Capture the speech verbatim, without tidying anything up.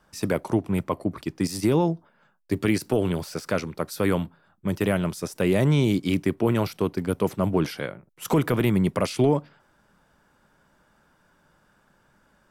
себя крупные покупки ты сделал, ты преисполнился, скажем так, в своем материальном состоянии, и ты понял, что ты готов на большее. Сколько времени прошло?